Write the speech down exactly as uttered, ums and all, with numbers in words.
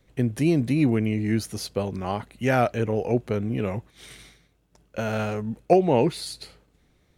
In D and D, when you use the spell knock, yeah, it'll open, you know, uh, almost